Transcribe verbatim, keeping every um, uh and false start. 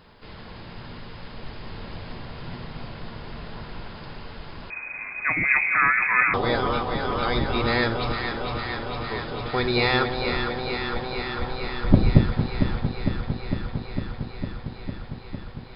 nineteen amps, twenty amps.